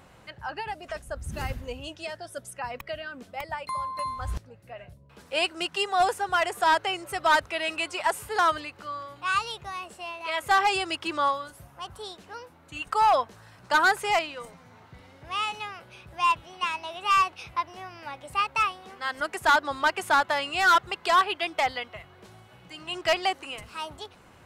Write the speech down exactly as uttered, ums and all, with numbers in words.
अगर अभी तक सब्सक्राइब नहीं किया तो सब्सक्राइब करें और बेल आइकॉन पे मस्त क्लिक करें। एक मिकी माउस हमारे साथ है, इनसे बात करेंगे जी। अस्सलाम वालेकुम। वालेकुम अस्सलाम। कैसा है ये मिकी माउस? मैं ठीक हूँ। ठीक हो? कहाँ से आई हो? मैं मैं अपनी नाना के साथ अपनी मम्मा के साथ आई हूँ। नानों के साथ मम्मा के साथ आई हैं। आप में क्या हिडन टैलेंट है? सिंगिंग कर लेती हैं? हाँ जी।